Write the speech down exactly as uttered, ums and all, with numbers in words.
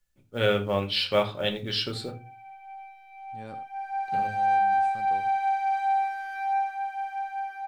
Äh, waren schwach einige Schüsse. Ja, Ja. ähm, ich fand auch